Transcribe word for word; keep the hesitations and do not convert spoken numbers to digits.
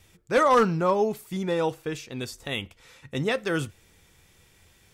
There are no female fish in this tank, and yet there's